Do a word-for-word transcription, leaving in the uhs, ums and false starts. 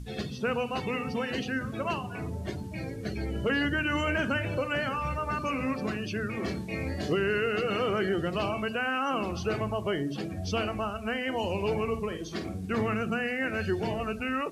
Step on my blue suede shoe, come on. You can do anything but lay on my blue suede shoe. Well, you can knock me down, step on my face, sign my name all over the place. Do anything that you want to do.